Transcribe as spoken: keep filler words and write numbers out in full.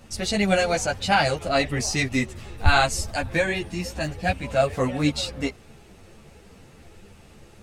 Especially when I was a child, I perceived it as a very distant capital for which the